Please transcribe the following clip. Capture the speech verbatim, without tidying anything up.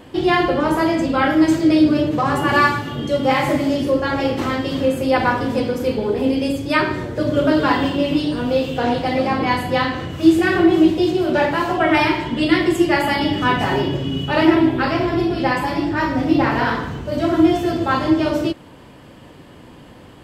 क्या तो बहुत सारे जीवाणु नष्ट नहीं हुए, बहुत सारा जो गैस रिलीज होता है धान के खेत से या बाकी खेतों से वो नहीं रिलीज किया, तो ग्लोबल वार्मिंग में भी हमने कमी करने का प्रयास किया। तीसरा, हमने मिट्टी की उर्वरता को बढ़ाया बिना किसी रासायनिक खाद डाले, और हम अगर हमने कोई रासायनिक खाद नहीं डाला तो जो हमने उससे उत्पादन किया उसकी